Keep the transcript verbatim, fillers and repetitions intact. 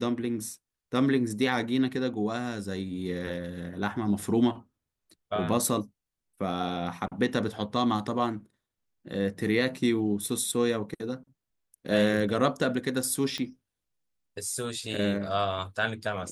دامبلينجز. دامبلينجز دي عجينة كده جواها زي آه، لحمة مفرومة اه. وبصل. فحبيتها بتحطها مع طبعا آه، ترياكي وصوص صويا وكده. آه، ايوه. جربت قبل كده السوشي. السوشي، آه، اه تعال نتكلم عن